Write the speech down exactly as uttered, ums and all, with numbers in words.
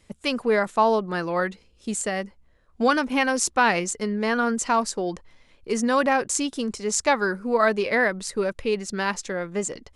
I think we are followed, my lord, he said. One of Hanno's spies in Manon's household is no doubt seeking to discover who are the Arabs who have paid his master a visit.